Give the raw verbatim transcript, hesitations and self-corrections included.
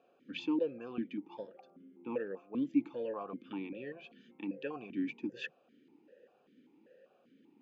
Priscilla Miller DuPont, daughter of wealthy Colorado pioneers and donators to the school.